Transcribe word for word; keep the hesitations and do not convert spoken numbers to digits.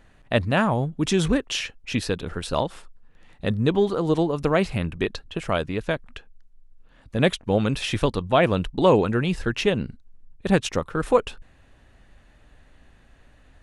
"And now, which is which?" she said to herself, and nibbled a little of the right-hand bit to try the effect. The next moment she felt a violent blow underneath her chin. It had struck her foot.